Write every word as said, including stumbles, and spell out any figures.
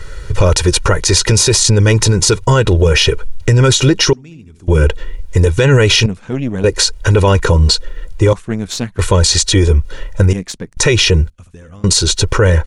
Part of its practice consists in the maintenance of idol worship, in the most literal meaning of the word, in the veneration of holy relics and of icons, the offering of sacrifices to them, and the expectation of their answers to prayer.